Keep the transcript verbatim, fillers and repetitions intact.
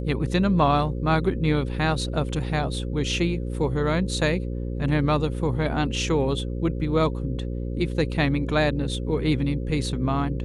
Yet within a mile Margaret knew of house after house where she, for her own sake, and her mother for her Aunt Shaw's, would be welcomed, if they came in gladness or even in peace of mind.